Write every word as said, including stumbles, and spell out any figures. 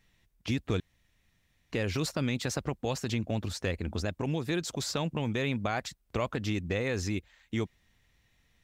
dito ali, que é justamente essa proposta de encontros técnicos, né? Promover a discussão, promover o embate, troca de ideias e, e